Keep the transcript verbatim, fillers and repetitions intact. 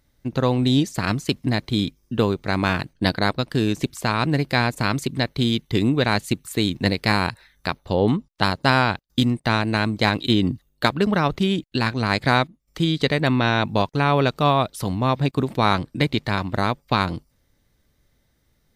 ตรงนี้สามสิบนาทีโดยประมาณนะครับก็คือ สิบสามนาฬิกาสามสิบนาทีถึงเวลา สิบสี่นาฬิกากับผมตาตาอินตานามยางอินกับเรื่องราวที่หลากหลายครับที่จะได้นำมาบอกเล่าแล้วก็ส่งมอบให้คุณผู้ฟังได้ติดตามรับฟัง